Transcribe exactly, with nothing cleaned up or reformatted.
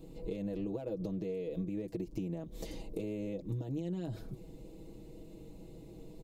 en el lugar donde vive Cristina. Eh, mañana